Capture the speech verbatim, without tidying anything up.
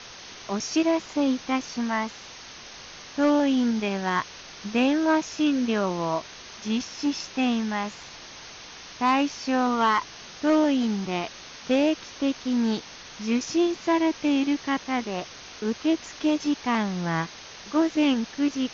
お知らせいたします。当院では電話診療を実施しています。対象は当院で定期的に受診されている方で、受付時間はごぜんくじ